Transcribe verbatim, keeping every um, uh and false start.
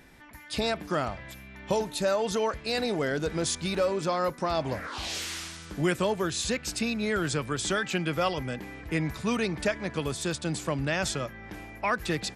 campgrounds, hotels, or anywhere that mosquitoes are a problem. With over sixteen years of research and development, including technical assistance from NASA, Arctic's